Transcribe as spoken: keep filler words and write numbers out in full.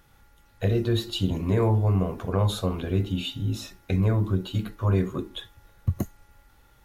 Elle est de style néo-roman pour l'ensemble de l'édifice et néo-gothique pour les voûtes.